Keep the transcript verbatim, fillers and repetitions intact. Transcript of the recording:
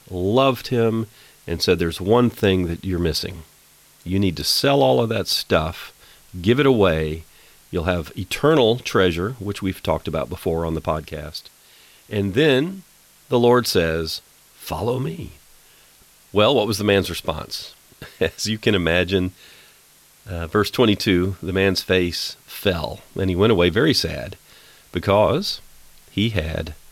loved him, and said, there's one thing that you're missing. You need to sell all of that stuff, give it away. You'll have eternal treasure, which we've talked about before on the podcast. And then the Lord says, follow me. Well, what was the man's response? As you can imagine, uh, verse twenty-two, the man's face fell, and he went away very sad because he had